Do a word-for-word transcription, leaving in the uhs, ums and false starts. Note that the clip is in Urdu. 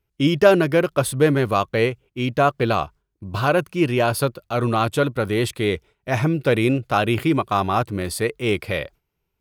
ایٹا نگر قصبے میں واقع ایٹا قلعہ، بھارت کی ریاست اروناچل پردیش کے اہم ترین تاریخی مقامات میں سے ایک ہے۔